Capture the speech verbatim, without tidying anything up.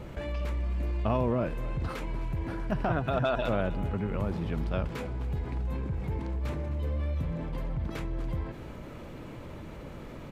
Oh, right. Sorry, I didn't, I didn't realise you jumped out.